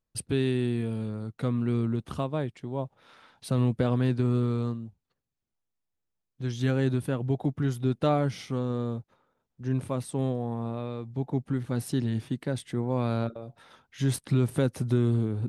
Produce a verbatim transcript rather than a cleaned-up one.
aspect euh, comme le, le travail, tu vois. Ça nous permet de, de, je dirais, de faire beaucoup plus de tâches euh, d'une façon euh, beaucoup plus facile et efficace, tu vois. Euh, juste le fait de,